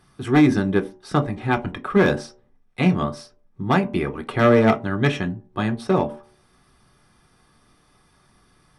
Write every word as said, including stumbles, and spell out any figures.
It was reasoned if something happened to Chris, Amos might be able to carry out their mission by himself.